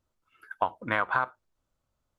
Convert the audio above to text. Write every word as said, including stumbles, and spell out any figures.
ออกแนวภาพ